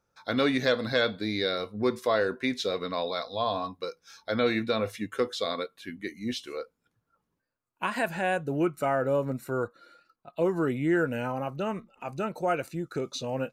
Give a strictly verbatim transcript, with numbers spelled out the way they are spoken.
I know you haven't had the uh, wood-fired pizza oven all that long, but I know you've done a few cooks on it to get used to it. I have had the wood-fired oven for over a year now, and I've done I've done quite a few cooks on it.